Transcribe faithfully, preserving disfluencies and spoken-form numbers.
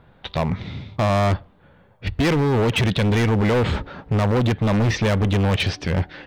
там. А, в первую очередь Андрей Рублев наводит на мысли об одиночестве.